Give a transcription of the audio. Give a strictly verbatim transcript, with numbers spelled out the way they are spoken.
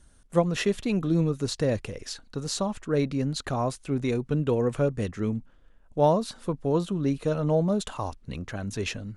From the shifting gloom of the staircase to the soft radiance cast through the open door of her bedroom was, for poor Zuleika, an almost heartening transition.